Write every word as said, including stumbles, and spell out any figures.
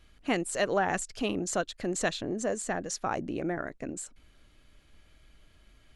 Hence, at last came such concessions as satisfied the Americans.